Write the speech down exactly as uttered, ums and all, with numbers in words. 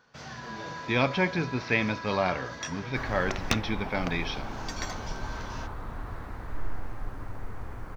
The object is the same as the ladder. Move the cards into the foundation.